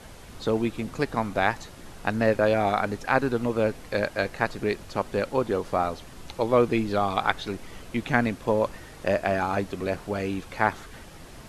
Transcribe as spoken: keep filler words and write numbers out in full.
So we can click on that, and there they are, and it's added another uh, uh, category at the top there, audio files. Although these are actually, you can import uh, A I, W F, Wave, C A F,